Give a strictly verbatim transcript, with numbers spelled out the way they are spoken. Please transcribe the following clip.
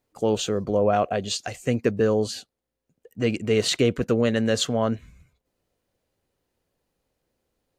close or a blowout. I just I think the Bills they they escape with the win in this one.